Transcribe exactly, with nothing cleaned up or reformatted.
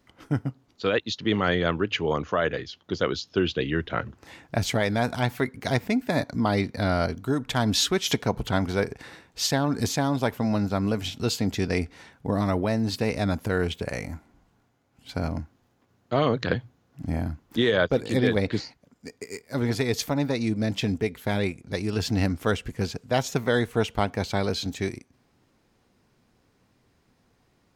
So that used to be my um, ritual on Fridays because that was Thursday your time. That's right, and that I for, I think that my uh, group time switched a couple times because it sound it sounds like from ones I'm li- listening to they were on a Wednesday and a Thursday. So. Oh, okay. Yeah. Yeah. I but anyway, did, I was going to say it's funny that you mentioned Big Fatty, that you listened to him first because that's the very first podcast I listened to.